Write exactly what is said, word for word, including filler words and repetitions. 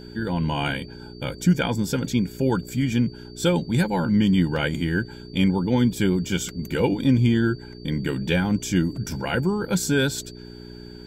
Here on my uh, two thousand seventeen Ford Fusion. So we have our menu right here, and we're going to just go in here and go down to driver assist.